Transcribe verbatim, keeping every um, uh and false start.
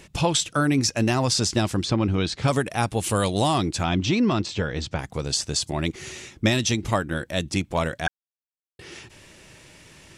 Post-earnings analysis now from someone who has covered Apple for a long time. Gene Munster is back with us this morning, managing partner at Deepwater Asset.